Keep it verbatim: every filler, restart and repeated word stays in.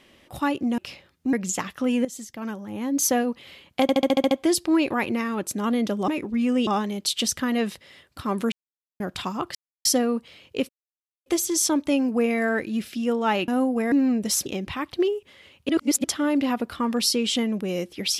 quite know where exactly this is going to land. So at, at, at this point right now, it's not into law, really, and it's just kind of conversation or talks. So if this is something where you feel like, oh, where hmm, this impact me, it is time to have a conversation with your